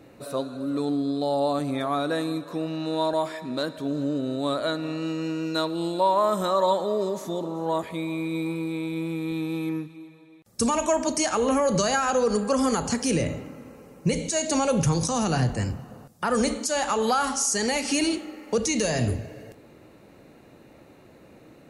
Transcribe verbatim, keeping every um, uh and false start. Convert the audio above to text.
فضل الله عليكم ورحمته وأن الله رؤوف رحيم তোমালোকৰ প্ৰতি আল্লাহৰ দয়া আৰু অনুগ্ৰহ নাথাকিলে নিশ্চয় তোমালোক ধ্বংস হলাহেঁতেন আৰু নিশ্চয় আল্লাহ স্নেহশীল অতি দয়ালু